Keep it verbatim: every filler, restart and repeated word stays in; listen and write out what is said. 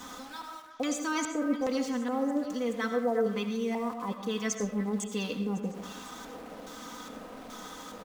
Esto es Territorio Sonoro. Les damos la bienvenida a aquellas personas que nos escuchan.